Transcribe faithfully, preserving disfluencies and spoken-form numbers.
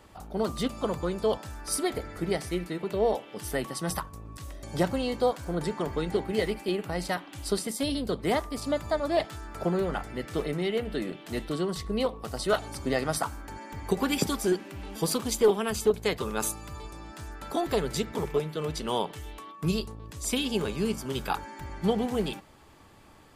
このじゅっこのポイントを全てクリアしているということをお伝えいたしました。逆に言うと、このじゅっこのポイントをクリアできている会社、そして製品と出会ってしまったので、このようなネット エムエルエム というネット上の仕組みを私は作り上げました。ここで一つ補足してお話しておきたいと思います。今回のじゅっこのポイントのうちのに、製品は唯一無二かの部分に